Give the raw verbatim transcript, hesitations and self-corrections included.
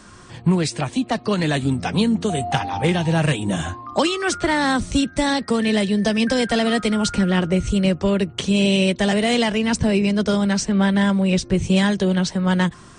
Nuestra cita con el Ayuntamiento de Talavera de la Reina. Hoy en nuestra cita con el Ayuntamiento de Talavera tenemos que hablar de cine porque Talavera de la Reina está viviendo toda una semana muy especial, toda una semana